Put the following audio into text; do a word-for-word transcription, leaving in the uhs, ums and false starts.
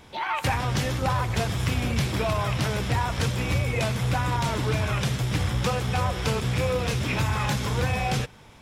Sounded like a seagull, turned out to be a siren, but not the good kind. Red